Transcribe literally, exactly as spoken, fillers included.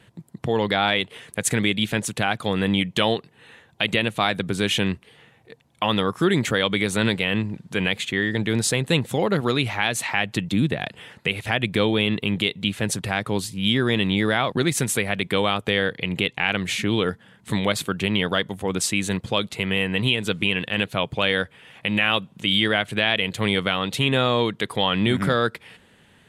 portal guy that's going to be a defensive tackle, and then you don't identify the position on the recruiting trail, because then again, the next year you're going to do the same thing. Florida really has had to do that. They have had to go in and get defensive tackles year in and year out, really since they had to go out there and get Adam Schuler from West Virginia right before the season, plugged him in, then he ends up being an N F L player. And now the year after that, Antonio Valentino, Daquan Newkirk. Mm-hmm.